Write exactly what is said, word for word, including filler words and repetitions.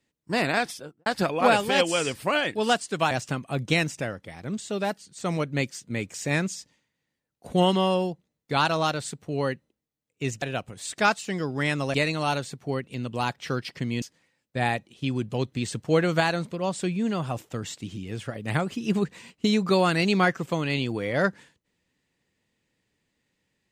Man, that's that's a lot well, of fair weather friends. Well, let's divide last time against Eric Adams, so that's somewhat makes makes sense. Cuomo got a lot of support, is get it up. Scott Stringer ran the getting a lot of support in the black church community that he would both be supportive of Adams, but also you know how thirsty he is right now. He he you go on any microphone anywhere.